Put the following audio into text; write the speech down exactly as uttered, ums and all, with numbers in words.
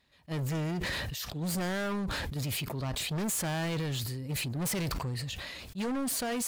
de exclusão, de dificuldades financeiras, de, enfim, de uma série de coisas. E eu não sei se